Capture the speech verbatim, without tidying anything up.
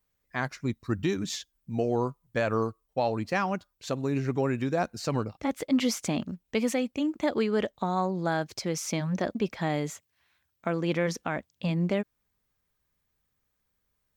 actually produce more, better quality talent. Some leaders are going to do that and some are not. That's interesting, because I think that we would all love to assume that because our leaders are in their